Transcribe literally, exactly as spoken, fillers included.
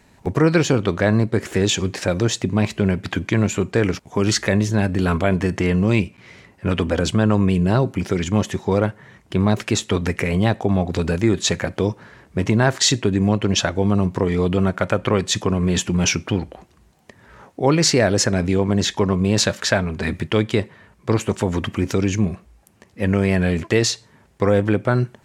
Ο πρόεδρος Ερντογκάν είπε χθες ότι θα δώσει τη μάχη των επιτοκίων στο τέλος, χωρίς κανείς να αντιλαμβάνεται τι εννοεί, ενώ τον περασμένο μήνα ο πληθωρισμός στη χώρα κυμάθηκε στο δεκαεννιά κόμμα ογδόντα δύο τοις εκατό με την αύξηση των τιμών των εισαγόμενων προϊόντων να κατατρώει τις οικονομίες του Μέσου Τούρκου. Όλες οι άλλες αναδυόμενες οικονομίες αυξάνονται επιτόκια προς το φόβο του πληθωρισμού, ενώ οι αναλυτές προέβλεπαν